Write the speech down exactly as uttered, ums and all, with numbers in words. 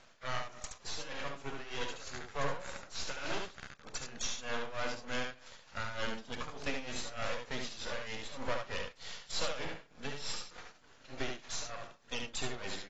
Um, this certainly comes with the adjustable clock standard, or ten inch nail risers there. And the cool thing is uh, it features a sun bracket. So this can be set up in two ways.